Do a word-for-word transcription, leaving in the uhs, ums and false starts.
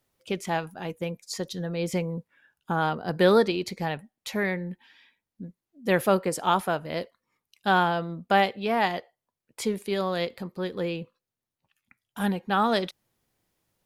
kids have, I think, such an amazing um, ability to kind of turn their focus off of it. Um, but yet to feel it completely unacknowledged.